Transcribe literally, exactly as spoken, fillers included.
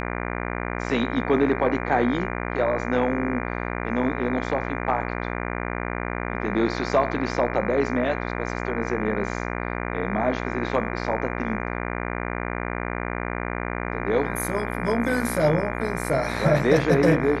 Sim, e quando ele pode cair, que elas não, ele não, ele não sofre impacto. Entendeu? Se o salto ele salta dez metros, com essas tornozeleiras é, mágicas, ele só salta trinta. Entendeu? Só, vamos pensar, vamos pensar. Veja aí, veja